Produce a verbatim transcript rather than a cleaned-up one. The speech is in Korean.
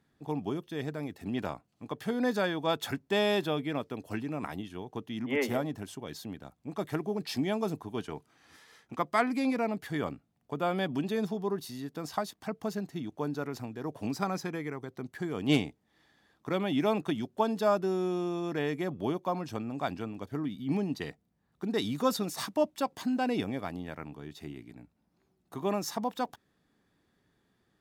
그건 모욕죄에 해당이 됩니다. 그러니까 표현의 자유가 절대적인 어떤 권리는 아니죠. 그것도 일부 예, 제한이 예. 될 수가 있습니다. 그러니까 결국은 중요한 것은 그거죠. 그러니까 빨갱이라는 표현, 그다음에 문재인 후보를 지지했던 사십팔 퍼센트의 유권자를 상대로 공산화 세력이라고 했던 표현이 그러면 이런 그 유권자들에게 모욕감을 줬는가 안 줬는가 별로 이 문제. 근데 이것은 사법적 판단의 영역 아니냐라는 거예요. 제 얘기는. 그거는 사법적